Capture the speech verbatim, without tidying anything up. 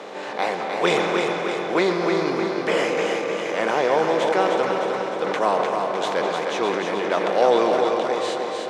and win, win, win, win, win, win, big. And I almost got them. The problem was that my children ended up all over the place.